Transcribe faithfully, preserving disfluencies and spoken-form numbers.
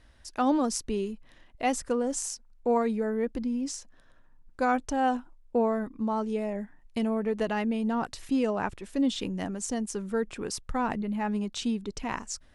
almost be Aeschylus or Euripides, Goethe or Molière, in order that I may not feel after finishing them a sense of virtuous pride in having achieved a task.